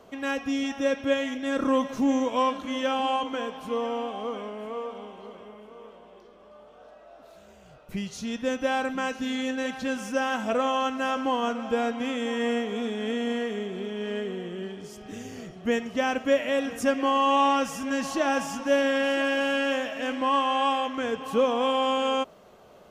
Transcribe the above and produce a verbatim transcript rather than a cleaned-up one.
ندیده بین رکوع و قیام تو پیچیده در مدینه که زهرا نماندنیست بنگر به التماس نشسته امام تو